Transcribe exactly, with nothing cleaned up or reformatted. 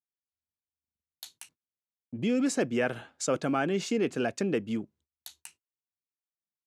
Biyu bisa biyar sau tamanin shi ne talatin da biyu.